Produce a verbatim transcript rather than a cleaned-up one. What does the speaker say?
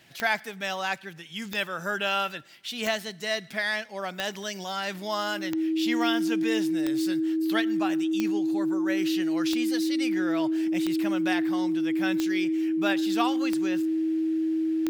attractive male actor that you've never heard of, and she has a dead parent or a meddling live one, and she runs a business and is threatened by the evil corporation, or she's a city girl and she's coming back home to the country, but she's always with